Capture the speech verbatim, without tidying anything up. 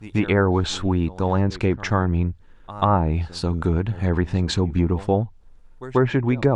The air was sweet, the landscape charming. I, so good, everything so beautiful. Where should we go?